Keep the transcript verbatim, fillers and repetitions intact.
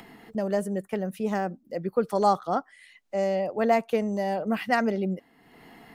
ولازم نتكلم فيها بكل طلاقة، ولكن رح نعمل اللي